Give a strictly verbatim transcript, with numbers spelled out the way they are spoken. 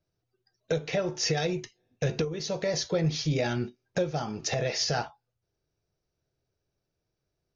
Y Celtiaid, y dywysoges Gwenllian, y fam Teresa.